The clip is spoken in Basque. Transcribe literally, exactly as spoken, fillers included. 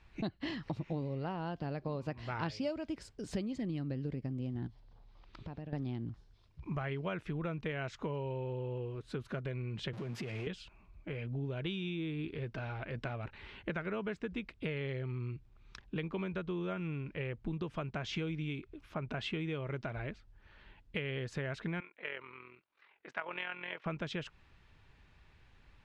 Odola, talako, zak. Asi aurretik zein izenion beldurrik handiena? Paper gainean. Ba, igual figurante asko zeuzkaten sekuentziai, ez? E, gudari eta eta bar. Eta gero bestetik e, lehen komentatu dudan e, punto fantasioide, fantasioide horretara, ez? E, ze azkenean e, ez dagoenean e, fantasias